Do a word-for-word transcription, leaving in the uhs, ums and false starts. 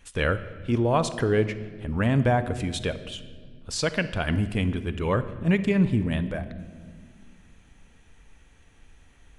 There, he lost courage and ran back a few steps. A second time he came to the door, and again he ran back.